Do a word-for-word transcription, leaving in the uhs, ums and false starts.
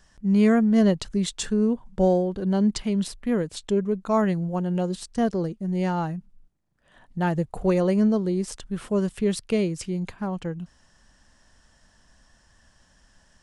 Near a minute these two bold and untamed spirits stood regarding one another steadily in the eye, neither quailing in the least before the fierce gaze he encountered.